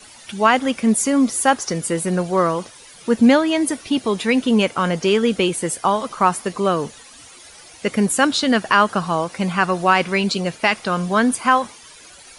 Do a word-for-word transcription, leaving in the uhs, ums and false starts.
widely consumed substances in the world, with millions of people drinking it on a daily basis all across the globe. The consumption of alcohol can have a wide-ranging effect on one's health,